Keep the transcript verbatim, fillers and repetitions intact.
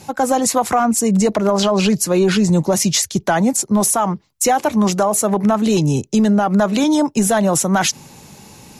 оказались во Франции, где продолжал жить своей жизнью классический танец, но сам театр нуждался в обновлении. Именно обновлением и занялся наш